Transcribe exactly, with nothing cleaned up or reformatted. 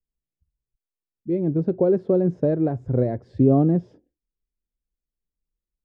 Bien, entonces, ¿cuáles suelen ser las reacciones